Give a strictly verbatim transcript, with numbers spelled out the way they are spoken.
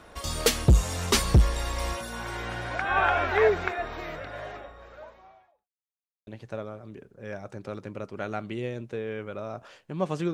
Tienes que estar al ambi- eh, atento a la temperatura del ambiente, ¿verdad? Es más fácil